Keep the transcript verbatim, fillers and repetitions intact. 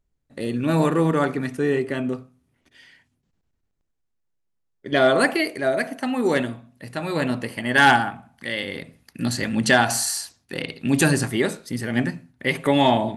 el nuevo rubro al que me estoy dedicando. La verdad que, la verdad que está muy bueno, está muy bueno, te genera, eh, no sé, muchas, eh, muchos desafíos, sinceramente. Es como